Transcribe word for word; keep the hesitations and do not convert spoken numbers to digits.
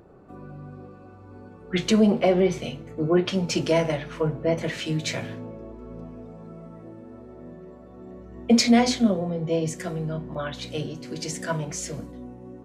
We're doing everything. We're working together for a better future. International Women's Day is coming up March eighth, which is coming soon.